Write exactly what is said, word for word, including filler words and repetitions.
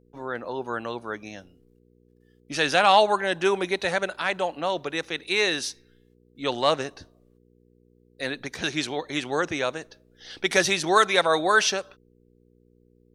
over and over and over again. You say, is that all we're going to do when we get to heaven? I don't know, but if it is, you'll love it. And it, because he's, he's worthy of it. Because he's worthy of our worship.